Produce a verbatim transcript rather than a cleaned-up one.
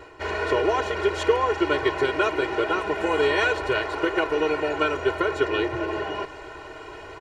So Washington scores to make it ten nothing, but not before the Aztecs pick up a little momentum defensively.